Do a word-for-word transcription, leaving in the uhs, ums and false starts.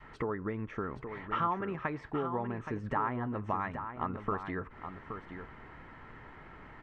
story ring true? Story ring How true. many high school How romances high school die on the vine on the, on the first year? On the first year.